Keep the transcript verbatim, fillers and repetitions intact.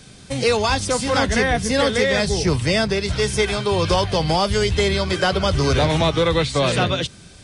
Eu acho que se, não, greve, se não tivesse chovendo, eles desceriam do, do automóvel e teriam me dado uma dura. Dava uma dura gostosa.